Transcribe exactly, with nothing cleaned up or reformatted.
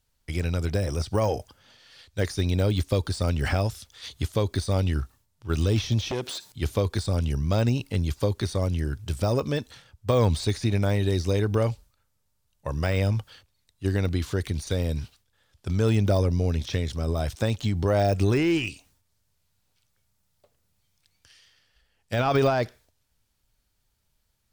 Again, another day. Let's roll. Next thing you know, you focus on your health. You focus on your relationships. You focus on your money, and you focus on your development. Boom, sixty to ninety days later, bro, or ma'am, you're going to be freaking saying, the million dollar morning changed my life. Thank you, Brad Lee. And I'll be like,